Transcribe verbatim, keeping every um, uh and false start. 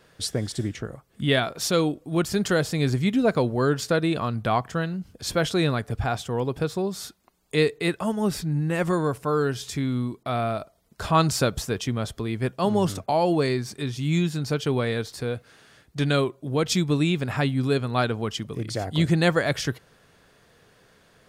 things to be true. Yeah. So what's interesting is if you do like a word study on doctrine, especially in like the pastoral epistles, it, it almost never refers to uh, concepts that you must believe. It almost mm-hmm. always is used in such a way as to denote what you believe and how you live in light of what you believe. Exactly. You can never extricate